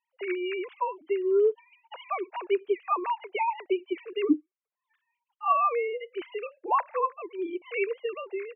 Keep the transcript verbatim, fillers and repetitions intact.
Det får vide, at folk er vigtigt for mig, og jeg er vigtig for dem. Og det er selv ordfører, og vi tale selv og det.